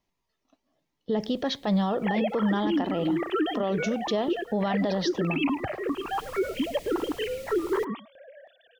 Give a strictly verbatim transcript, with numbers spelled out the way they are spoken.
L'equip espanyol va impugnar la carrera, però els jutges ho van desestimar.